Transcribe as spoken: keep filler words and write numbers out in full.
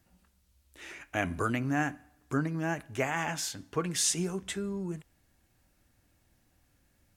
And burning that, burning that gas and putting C O two in.